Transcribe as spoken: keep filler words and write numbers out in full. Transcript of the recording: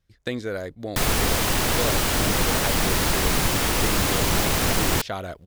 things that I won't do, but I shot at